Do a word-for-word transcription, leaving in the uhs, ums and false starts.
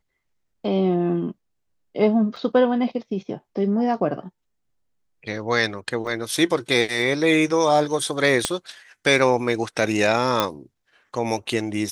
Eh, es un súper buen ejercicio, estoy muy de acuerdo. Qué bueno, qué bueno. Sí, porque he leído algo sobre eso, pero me gustaría, como quien dice,